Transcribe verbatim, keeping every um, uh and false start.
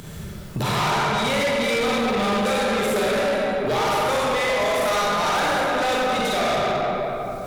भारतीय जीवन मंगल mission वास्तव में असाधारण उपलब्धि छ।